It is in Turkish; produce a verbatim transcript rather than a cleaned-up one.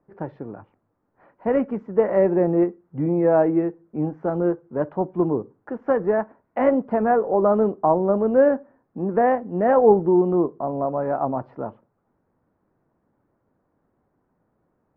taşırlar. Her ikisi de evreni, dünyayı, insanı ve toplumu, kısaca en temel olanın anlamını ve ne olduğunu anlamaya amaçlar.